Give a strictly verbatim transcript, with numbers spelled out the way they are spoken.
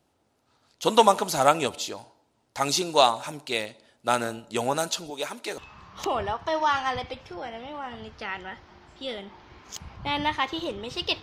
전도만큼 사랑이 없지요. 당신과 함께 나는 영원한 천국에 함께. โหแล้วไปวางอะไรไปทั่วนะไม่วางในจานวะพี่เอิญนั่นนะคะที่เห็นไม่ใช่เกล็ด